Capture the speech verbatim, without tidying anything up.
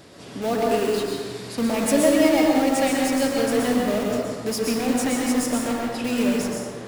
What age? So maxillary and ethmoid sinuses are present at birth. The sphenoid sinus is come after three years.